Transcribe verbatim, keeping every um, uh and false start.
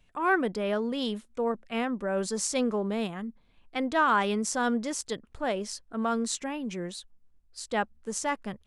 Armadale leave Thorpe Ambrose a single man, and die in some distant place among strangers. Step the second.